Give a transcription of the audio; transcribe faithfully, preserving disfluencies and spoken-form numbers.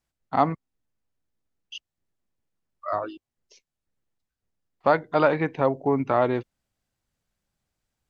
عم أعيد. فجأة لقيتها وكنت عارف.